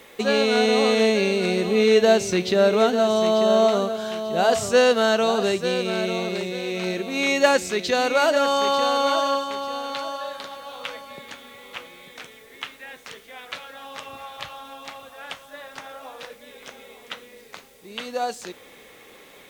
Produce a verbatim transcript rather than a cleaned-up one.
بگیر دست کربلا دست مرا بگیر بی دست کربلا بی دست